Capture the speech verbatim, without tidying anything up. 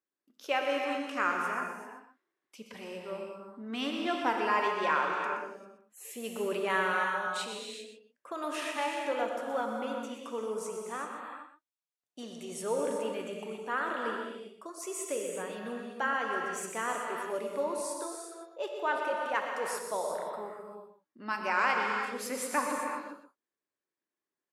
che avevo in casa? Ti prego, meglio parlare di altro. Figuriamoci, conoscendo la tua meticolosità, il disordine di cui parli consisteva in un paio di scarpe fuori posto e qualche piatto sporco. Magari fosse stato